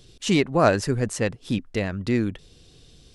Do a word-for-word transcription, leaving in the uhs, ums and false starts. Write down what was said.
She it was who had said, "Heap damn dude."